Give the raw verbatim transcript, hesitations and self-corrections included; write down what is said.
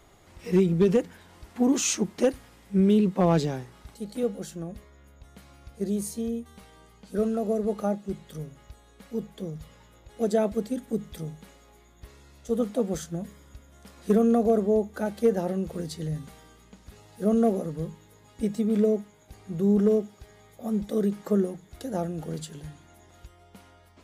ঋগ্বেদের পুরুষ সূক্তের মিল পাওয়া যায়। তৃতীয় প্রশ্ন, ঋষি হিরণ্যগর্ভ কার পুত্র? উত্তর, প্রজাপতির পুত্র। চতুর্থ প্রশ্ন, হিরণ্যগর্ভ কাকে ধারণ করেছিলেন? হিরণ্যগর্ভ পৃথিবীলোক, দুলোক, অন্তরিক্ষ লোককে ধারণ করেছিলেন।